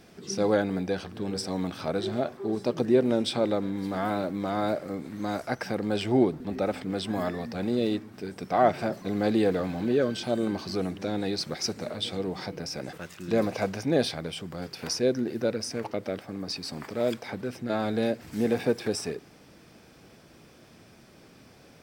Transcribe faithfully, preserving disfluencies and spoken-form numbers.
سواء من داخل تونس أو من خارجها، وتقديرنا إن شاء الله مع مع مع أكثر مجهود من طرف المجموعة الوطنية تتعافى المالية العمومية، وإن شاء الله المخزون متاعنا يصبح ستة أشهر وحتى سنة. لا ما تحدثناش على شبهات فساد الإدارة السابقة تاع الفارماسي سنترال، تحدثنا على ملفات فساد.